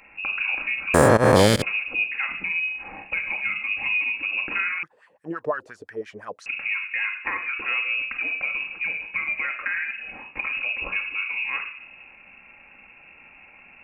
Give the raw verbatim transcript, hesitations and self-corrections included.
And your participation helps.